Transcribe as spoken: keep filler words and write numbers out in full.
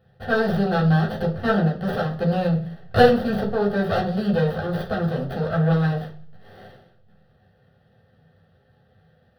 closing our match to Parliament this afternoon. A N C supporters and leaders are starting to arrive.